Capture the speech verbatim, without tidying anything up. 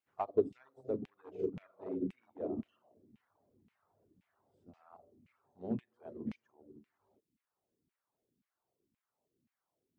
Ako sa bude šukati tija sa molitvenošću